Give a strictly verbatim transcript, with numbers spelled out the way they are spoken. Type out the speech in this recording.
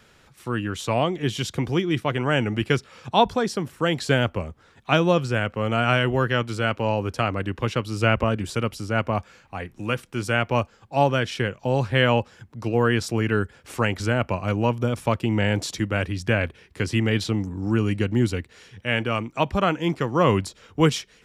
for your song is just completely fucking random, because I'll play some Frank Zappa. I love Zappa, and I, I work out to Zappa all the time. I do push-ups to Zappa, I do sit-ups to Zappa, I lift to Zappa, all that shit. All hail glorious leader Frank Zappa. I love that fucking man. It's too bad he's dead, because he made some really good music. And um, I'll put on Inca Roads, which